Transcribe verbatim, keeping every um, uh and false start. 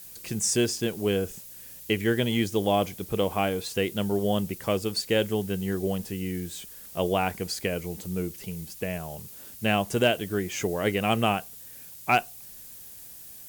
consistent with, if you're going to use the logic to put Ohio State number one because of schedule, then you're going to use a lack of schedule to move teams down. Now, to that degree, sure. Again, I'm not I